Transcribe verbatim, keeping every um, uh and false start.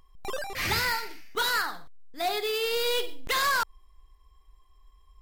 Round one, ready, go!